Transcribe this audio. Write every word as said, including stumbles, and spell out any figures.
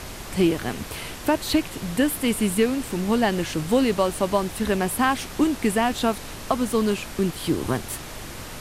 akzeptieren. Was schickt das Decision vom holländischen Volleyballverband für eine Message und Gesellschaft, aber so nicht und Jugend?